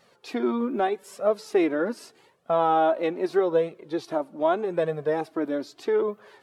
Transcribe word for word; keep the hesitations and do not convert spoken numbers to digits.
two nights of Seders. Uh, in Israel, they just have one, and then in the diaspora, there's two.